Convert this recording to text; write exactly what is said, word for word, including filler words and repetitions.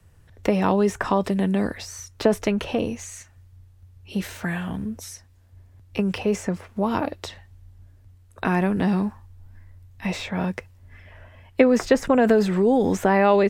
They always called in a nurse, just in case. He frowns. In case of what? I don't know. I shrug. It was just one of those rules I always